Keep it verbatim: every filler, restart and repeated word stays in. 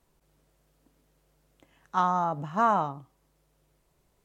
आभा।